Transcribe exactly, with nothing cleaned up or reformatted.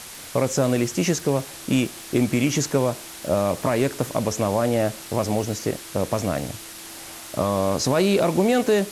рационалистического и эмпирического э, проектов обоснования возможности э, познания. Э, свои аргументы